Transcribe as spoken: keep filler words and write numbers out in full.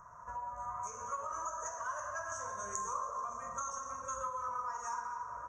এই দ্রবণের মধ্যে আরেকটা বিষয় জড়িত, সমৃদ্ধ অসমৃদ্ধ দ্রবণ আমরা পাইলাম